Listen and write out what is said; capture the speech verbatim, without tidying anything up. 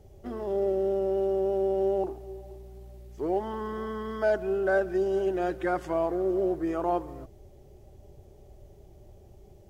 نور ثم الذين كفروا بربهم